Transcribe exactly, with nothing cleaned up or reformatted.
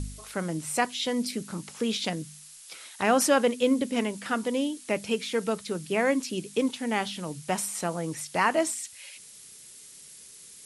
from inception to completion. I also have an independent company that takes your book to a guaranteed international best-selling status.